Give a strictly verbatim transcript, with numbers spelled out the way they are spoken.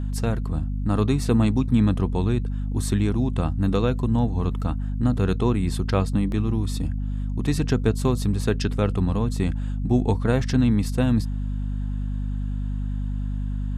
церкви народився майбутній митрополит у селі Рута, недалеко Новгородка, на території сучасної Білорусі. У тисяча п'ятсот сімдесят четвертому році був охрещений місцевим